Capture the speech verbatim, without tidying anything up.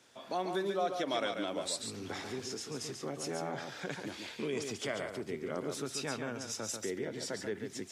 Am venit la chemarea dumneavoastră. Vreau să spun, situația nu este chiar atât de gravă. Soția mea s-a speriat și s-a grăbit să